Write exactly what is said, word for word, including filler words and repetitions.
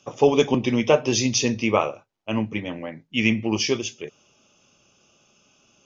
fou de continuïtat desincentivada en un primer moment i d'impulsió després.